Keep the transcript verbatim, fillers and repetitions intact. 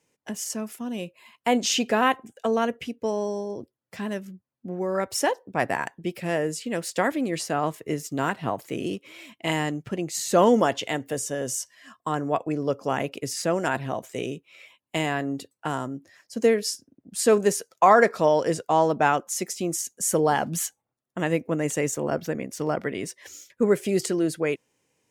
That's so funny. And she got a lot of people kind of were upset by that because, you know, starving yourself is not healthy, and putting so much emphasis on what we look like is so not healthy. And um, so there's, so this article is all about sixteen celebs. And I think when they say celebs, they mean celebrities who refuse to lose weight.